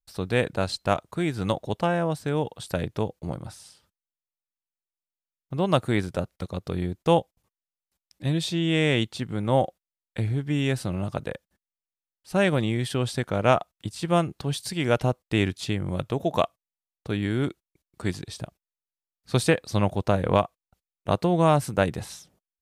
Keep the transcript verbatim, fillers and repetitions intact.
ストで出したクイズの答え合わせをしたいと思います。どんなクイズだったかというと、エヌシーエー一部の エフビーエス の中で最後に優勝してから一番年月が経っているチームはどこかというクイズでした。そしてその答えはラトガース大です。